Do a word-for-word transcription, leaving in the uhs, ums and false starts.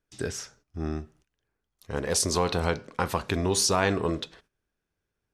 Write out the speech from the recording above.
das. Hm. Ja, ein Essen sollte halt einfach Genuss sein und